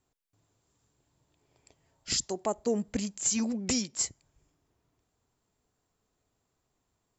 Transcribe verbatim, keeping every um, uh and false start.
что потом прийти убить